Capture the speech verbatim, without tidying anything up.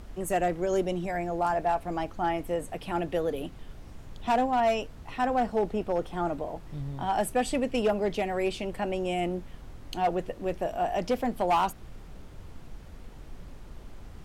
things that I've really been hearing a lot about from my clients is accountability. How do I how do I hold people accountable, mm-hmm. uh, especially with the younger generation coming in uh, with with a, a different philosophy?